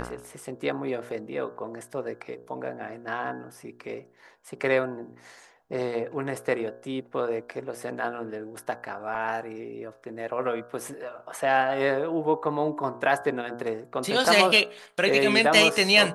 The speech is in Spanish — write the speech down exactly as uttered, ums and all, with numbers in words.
se, se sentía muy ofendido con esto de que pongan a enanos y que se crea un, eh, un estereotipo de que los enanos les gusta cavar y obtener oro. Y pues, o sea, eh, hubo como un contraste, ¿no? Entre... Sí, o sea, que prácticamente eh, ahí tenían